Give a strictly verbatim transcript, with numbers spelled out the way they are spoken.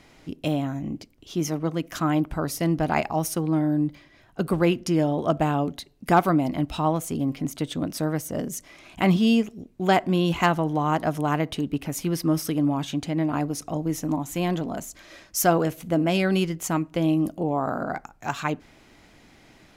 And he's a really kind person, but I also learned a great deal about government and policy and constituent services. And he let me have a lot of latitude because he was mostly in Washington and I was always in Los Angeles. So if the mayor needed something or a high